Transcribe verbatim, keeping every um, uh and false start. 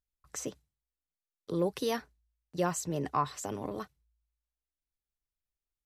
Lukija Jasmin Ahsanulla.